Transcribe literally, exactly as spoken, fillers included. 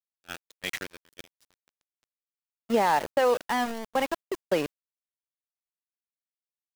uh, to make sure that they're getting sleep? Yeah, so um, when it comes to sleep,